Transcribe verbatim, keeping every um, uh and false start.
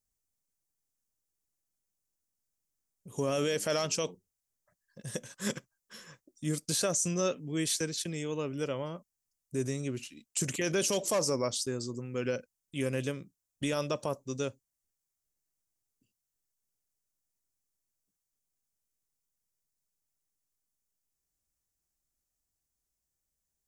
Huawei falan çok yurt dışı aslında bu işler için iyi olabilir ama dediğin gibi Ç- Türkiye'de çok fazlalaştı yazılım, böyle yönelim bir anda patladı.